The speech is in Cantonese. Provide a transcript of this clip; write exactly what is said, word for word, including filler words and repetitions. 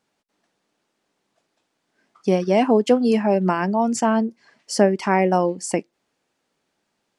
爺爺好鍾意去馬鞍山瑞泰路食